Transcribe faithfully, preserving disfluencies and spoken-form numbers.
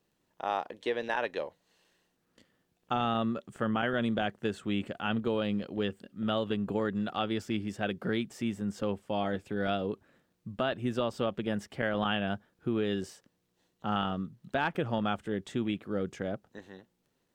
uh, giving that a go. Um, for my running back this week, I'm going with Melvin Gordon. Obviously, he's had a great season so far throughout, but he's also up against Carolina, who is um, back at home after a two-week road trip. Mm-hmm.